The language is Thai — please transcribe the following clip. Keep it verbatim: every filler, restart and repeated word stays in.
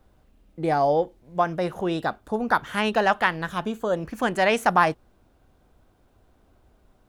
เดี๋ยวบอลไปคุยกับผู้กำกับให้ก็แล้วกันนะคะพี่เฟิร์นพี่เฟิร์นจะได้สบาย